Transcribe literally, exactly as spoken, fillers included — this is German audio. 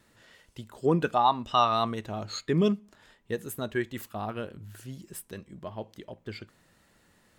die Grundrahmenparameter stimmen. Jetzt ist natürlich die Frage, wie ist denn überhaupt die optische